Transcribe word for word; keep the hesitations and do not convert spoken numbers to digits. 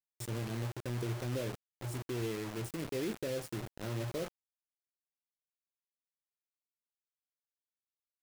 bueno, no me está entrevistando algo. Así que decime qué viste, a ver si a lo mejor